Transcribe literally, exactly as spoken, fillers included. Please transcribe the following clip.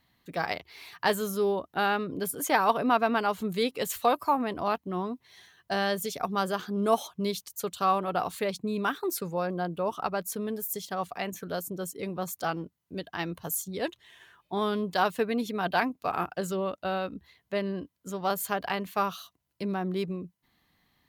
Geil. Also so, ähm, das ist ja auch immer, wenn man auf'm Weg ist, vollkommen in Ordnung, äh, sich auch mal Sachen noch nicht zu trauen oder auch vielleicht nie machen zu wollen dann doch, aber zumindest sich darauf einzulassen, dass irgendwas dann mit einem passiert. Und dafür bin ich immer dankbar. Also, ähm, wenn so was halt einfach in meinem Leben